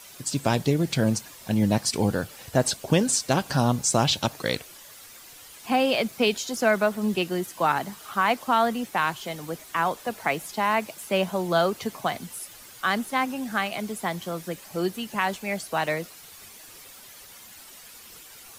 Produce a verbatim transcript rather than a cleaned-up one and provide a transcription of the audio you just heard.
sixty-five day returns on your next order. That's quince.com slash upgrade. Hey, it's Paige DeSorbo from Giggly Squad. High quality fashion without the price tag. Say hello to Quince. I'm snagging high-end essentials like cozy cashmere sweaters.